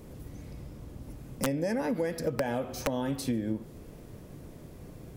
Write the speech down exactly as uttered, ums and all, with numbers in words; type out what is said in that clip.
And then I went about trying to